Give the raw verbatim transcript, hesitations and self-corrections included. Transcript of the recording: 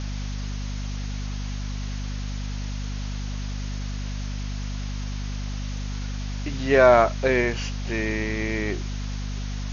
Ya, este...